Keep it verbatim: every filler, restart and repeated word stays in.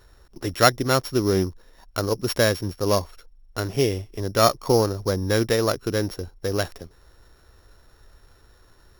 They dragged him out of the room and up the stairs into the loft, and here, in a dark corner where no daylight could enter, they left him.